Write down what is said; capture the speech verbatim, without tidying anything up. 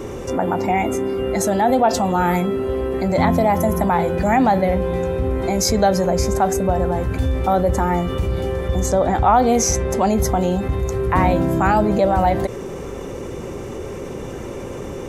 like my parents. And so now they watch online. And then after that, I sent it to my grandmother, and she loves it. Like, she talks about it like all the time. And so in August twenty twenty, I finally gave my life